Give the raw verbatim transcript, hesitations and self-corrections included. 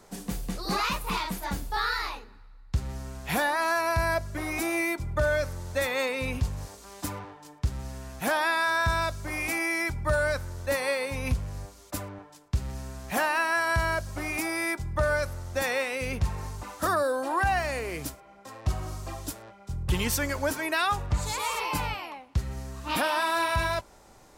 Let's have some fun! Happy birthday! Happy birthday! Happy birthday! Hooray! Can you sing it with me now? Sure! Happy